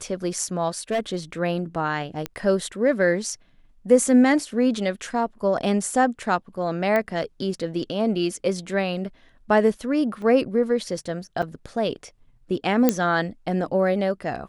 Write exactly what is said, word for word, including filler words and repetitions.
relatively small stretches drained by uh, coast rivers, this immense region of tropical and subtropical America east of the Andes is drained by the three great river systems of the plate, the Amazon and the Orinoco.